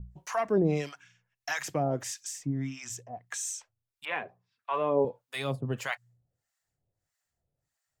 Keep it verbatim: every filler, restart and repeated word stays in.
Proper name, Xbox Series X. Yeah, although they also retract